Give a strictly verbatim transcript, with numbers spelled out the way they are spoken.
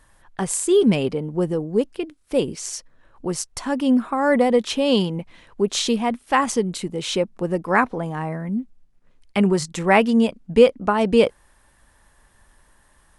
A sea maiden with a wicked face was tugging hard at a chain which she had fastened to the ship with a grappling iron, and was dragging it bit by bit.